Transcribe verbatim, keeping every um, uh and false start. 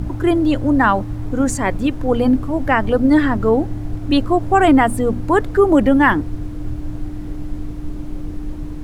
इउक्रेननि उनाव रुसआदि पलेन्डखौ गाग्लोबनो हागौ बेखौ फरायना जोबोद गोमोदों आं।